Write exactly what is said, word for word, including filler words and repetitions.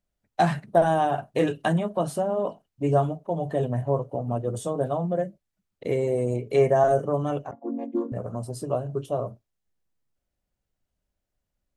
Hasta el año pasado, digamos como que el mejor, con mayor sobrenombre, eh, era Ronald Acuña junior No sé si lo has escuchado.